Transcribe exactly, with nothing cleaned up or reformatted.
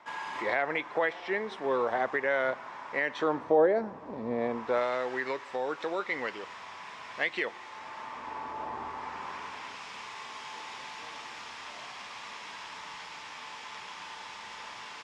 If you have any questions, we're happy to answer them for you, and uh, we look forward to working with you. Thank you.